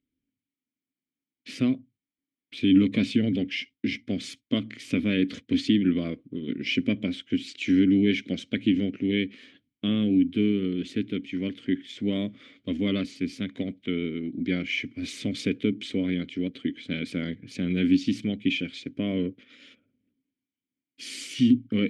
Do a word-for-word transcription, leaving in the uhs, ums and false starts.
Ça, c'est une location, donc je je pense pas que ça va être possible. Bah, heu, je sais pas parce que si tu veux louer, je pense pas qu'ils vont te louer un ou deux heu, setup, tu vois le truc? Soit, bah, voilà, c'est cinquante heu, ou bien je sais pas cent setup, soit rien, tu vois le truc? C'est un c'est un c'est un investissement qu'ils cherchent, c'est pas, heu si ouais.